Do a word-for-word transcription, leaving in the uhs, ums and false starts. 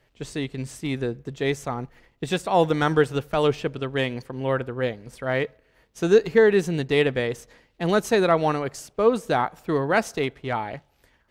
just so you can see the, the JSON. It's just all the members of the Fellowship of the Ring from Lord of the Rings, right? So th- here it is in the database. And let's say that I want to expose that through a REST A P I.